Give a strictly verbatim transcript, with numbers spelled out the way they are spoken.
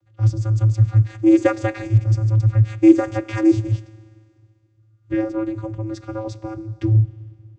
Was ist ein Samstagfall? Nee, Samstag kann ich nicht, was ist ein Samstagfall? Nee, Samstag kann ich nicht. Wer soll den Kompromiss gerade ausbaden? Du.